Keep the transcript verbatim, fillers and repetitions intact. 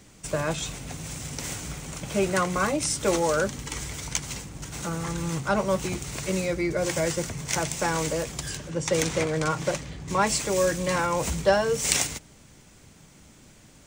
stash. Okay, now my store, um, I don't know if you, any of you other guys have, have found it, the same thing or not, but my store now does